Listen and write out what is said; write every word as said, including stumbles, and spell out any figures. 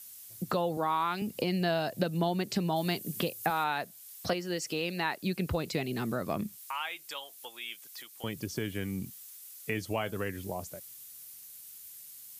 go wrong in the, the moment to moment uh, plays of this game that you can point to any number of them. I don't believe the two point decision is why the Raiders lost that.